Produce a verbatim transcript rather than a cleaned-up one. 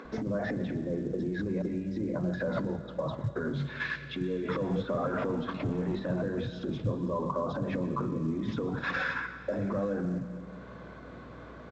Relaxing to be made as easily and easy and accessible as possible. There's G A clubs, soccer clubs, community centres, there's clubs all across and shown equipment use. So I think rather than